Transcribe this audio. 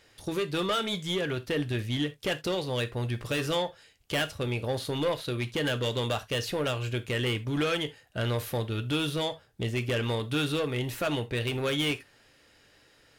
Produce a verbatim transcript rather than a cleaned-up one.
Trouvés demain midi à l'hôtel de ville, quatorze ont répondu présents. Quatre migrants sont morts ce week-end à bord d'embarcations au large de Calais et Boulogne. Un enfant de deux ans, mais également deux hommes et une femme ont péri noyés.